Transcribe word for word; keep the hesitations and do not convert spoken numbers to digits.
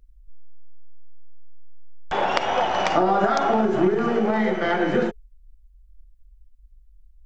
Uh, that was really lame, man. Is this